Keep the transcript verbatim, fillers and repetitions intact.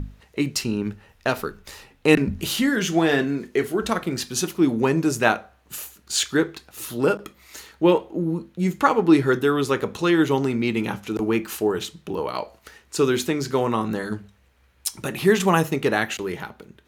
a team effort. And here's when, if we're talking specifically, when does that f- script flip? Well, w- you've probably heard there was like a players-only meeting after the Wake Forest blowout. So there's things going on there. But here's when I think it actually happened.